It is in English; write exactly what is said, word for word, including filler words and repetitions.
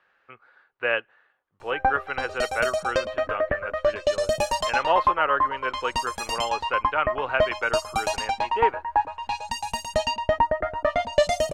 that Blake Griffin has had a better career than Tim Duncan. That's ridiculous. And I'm also not arguing that Blake Griffin, when all is said and done, will have a better career than Anthony Davis.